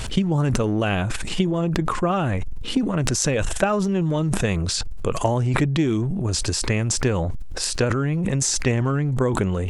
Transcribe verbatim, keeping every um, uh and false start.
He wanted to laugh. He wanted to cry. He wanted to say a thousand and one things, but all he could do was to stand still, stuttering and stammering brokenly.